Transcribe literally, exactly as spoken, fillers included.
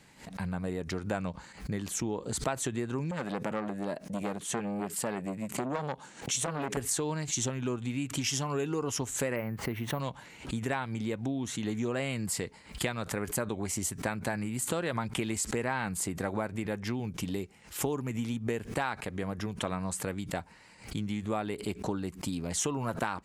Anna Maria Giordano nel suo spazio dietro ognuna delle parole della Dichiarazione Universale dei diritti dell'uomo ci sono le persone, ci sono i loro diritti, ci sono le loro sofferenze, ci sono i drammi, gli abusi, le violenze che hanno attraversato questi settanta anni di storia, ma anche le speranze, i traguardi raggiunti, le forme di libertà che abbiamo aggiunto alla nostra vita individuale e collettiva. È solo una tappa